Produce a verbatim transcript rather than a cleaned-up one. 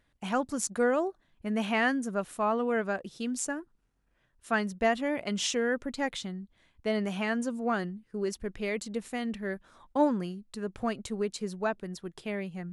A helpless girl in the hands of a follower of Ahimsa finds better and surer protection than in the hands of one who is prepared to defend her only to the point to which his weapons would carry him.